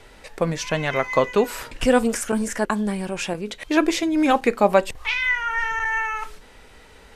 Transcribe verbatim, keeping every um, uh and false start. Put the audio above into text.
Pomieszczenia dla kotów. Kierownik schroniska Anna Jaroszewicz. I żeby się nimi opiekować.